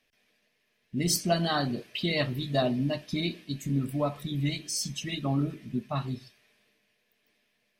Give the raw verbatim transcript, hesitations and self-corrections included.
L'esplanade Pierre-Vidal-Naquet est une voie privée située dans le de Paris.